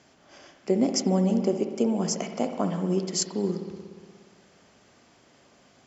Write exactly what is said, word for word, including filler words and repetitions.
The next morning, the victim was attacked on her way to school.